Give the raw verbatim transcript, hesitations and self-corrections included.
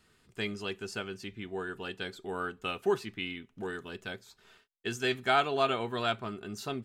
things like the seven C P Warrior of Light decks or the four C P Warrior of Light decks is they've got a lot of overlap on in some